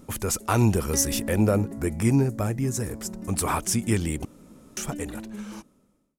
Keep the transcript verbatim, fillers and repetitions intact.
auf dass andere sich ändern, beginne bei dir selbst. Und so hat sie ihr Leben verändert.